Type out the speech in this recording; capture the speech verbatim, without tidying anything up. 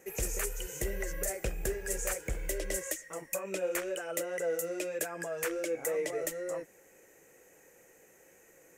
Bitches, bitches in this bag of business, act of business. I'm from the hood, I love the hood, I'm a hood, baby. I'm